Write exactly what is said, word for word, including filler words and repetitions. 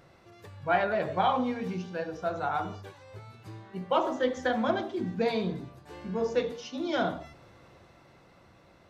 vai elevar o nível de estresse dessas aves, e possa ser que semana que vem, que você tinha